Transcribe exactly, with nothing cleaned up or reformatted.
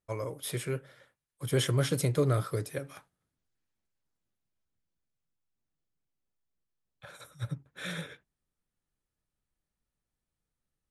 好了，其实我觉得什么事情都能和解吧。